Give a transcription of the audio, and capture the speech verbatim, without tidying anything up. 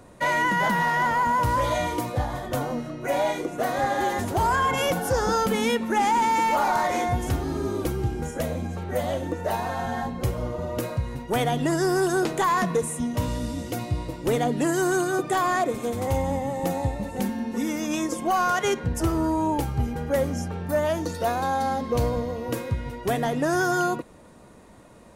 Praise the Lord, praise the Lord. Worthy to be praised. Worthy to be praised, praise the Lord. When I look at the sea, when I look at the air, He is worthy to be praised, praise the Lord. When I look